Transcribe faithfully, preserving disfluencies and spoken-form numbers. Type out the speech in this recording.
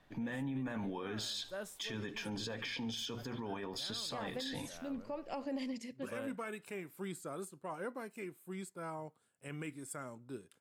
many memoirs to the transactions of the Royal Society. But everybody can't freestyle. This is the problem. Everybody can't freestyle and make it sound good.